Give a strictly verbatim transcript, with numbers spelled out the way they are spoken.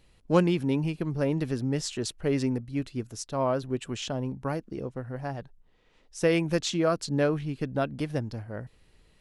One evening he complained of his mistress praising the beauty of the stars which were shining brightly over her head, saying that she ought to know he could not give them to her.